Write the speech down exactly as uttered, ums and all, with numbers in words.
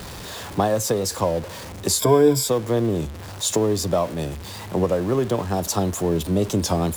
My essay is called Historias sobre mí, Stories About Me, and what I really don't have time for is making time